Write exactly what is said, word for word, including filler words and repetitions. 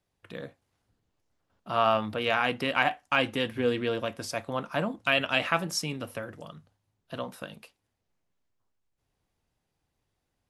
character. Um, but yeah, I did I I did really really like the second one. I don't and I haven't seen the third one. I don't think.